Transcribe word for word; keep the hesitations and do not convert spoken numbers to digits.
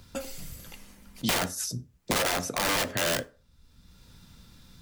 Yes, yes, I love her.